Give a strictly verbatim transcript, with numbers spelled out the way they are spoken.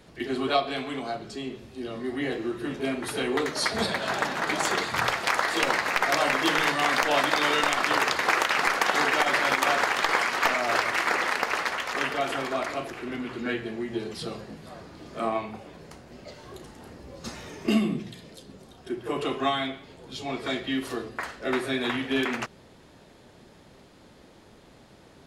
Because without them, we don't have a team. You know, I mean, we had to recruit them to stay with us. So I'd like to give them a round of applause, even though they're not here. Those guys had a lot, uh, those guys had a lot tougher commitment to make than we did. So, um, to Coach O'Brien, just want to thank you for everything that you did.